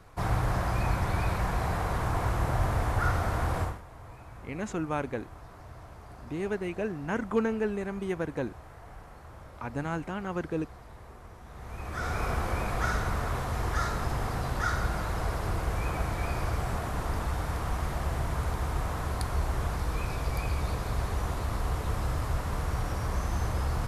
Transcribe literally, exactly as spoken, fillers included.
என்ன சொல்வார்கள்? தேவதைகள் நற்குணங்கள் நிரம்பியவர்கள், அதனால் தான் அவர்களுக்கு